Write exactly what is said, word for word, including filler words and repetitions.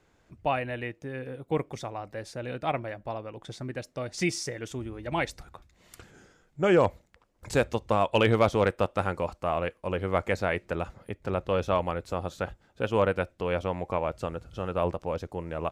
painelit kurkkusalanteessa, eli olit armeijan palveluksessa. Mitäs toi sisseily sujui ja maistuiko? No joo, se tota, oli hyvä suorittaa tähän kohtaan, oli, oli hyvä kesä itsellä, itsellä toi sauma nyt saada se, se suoritettua, ja se on mukava, että se on nyt, se on nyt alta pois ja kunnialla,